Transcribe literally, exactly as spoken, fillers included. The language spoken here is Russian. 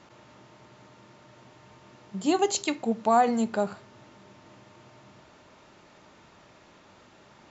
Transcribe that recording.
девочки в купальниках